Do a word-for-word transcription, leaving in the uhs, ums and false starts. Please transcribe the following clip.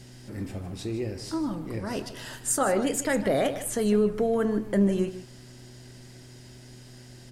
In pharmacy, yes. Oh, yes. Great. So let's go back. So you were born in the